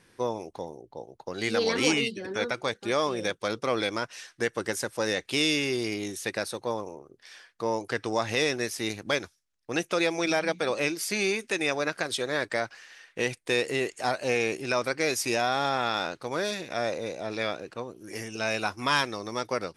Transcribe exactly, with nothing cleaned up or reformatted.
con, con, con, con Lila Lila Morillo y Morillo, toda esta ¿no? cuestión, y Ok. después el problema, después que él se fue de aquí, se casó con, con que tuvo a Génesis, bueno, una historia muy larga, pero él sí tenía buenas canciones acá. Este, eh, a- eh, y la otra que decía, ¿cómo es? Ah, eh, a leva- ¿cómo? Eh, la de las manos, no me acuerdo.